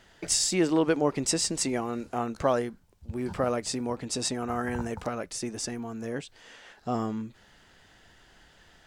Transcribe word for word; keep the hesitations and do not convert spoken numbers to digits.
to see is a little bit more consistency on, on probably we would probably like to see more consistency on our end, and they'd probably like to see the same on theirs. Um,